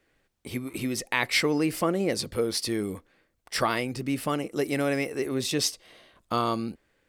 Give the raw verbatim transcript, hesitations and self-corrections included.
he he was actually funny as opposed to trying to be funny. Like, you know what I mean? It was just, um,